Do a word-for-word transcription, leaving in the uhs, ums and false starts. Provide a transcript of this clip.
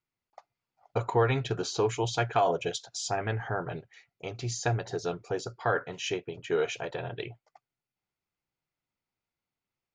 According to the social psychologist Simon Herman, anti-Semitism plays a part in shaping Jewish identity.